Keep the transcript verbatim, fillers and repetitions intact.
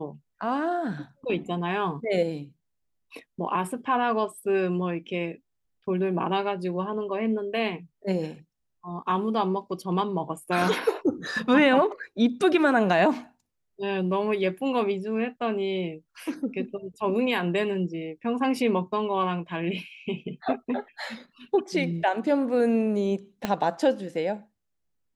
아, 거 있잖아요. 네. 뭐 아스파라거스 뭐 이렇게 돌돌 말아가지고 하는 거 했는데 네. 어, 아무도 안 먹고 저만 먹었어요. 왜요? 이쁘기만 한가요? 네, 너무 예쁜 거 위주로 했더니 그게 좀 적응이 안 되는지 평상시 먹던 거랑 달리 혹시 음, 남편분이 다 맞춰주세요?